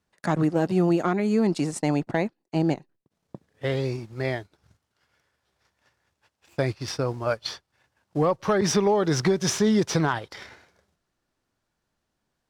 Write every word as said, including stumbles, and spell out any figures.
God, we love you and we honor you. In Jesus' name we pray. Amen. Amen. Thank you so much. Well, praise the Lord. It's good to see you tonight.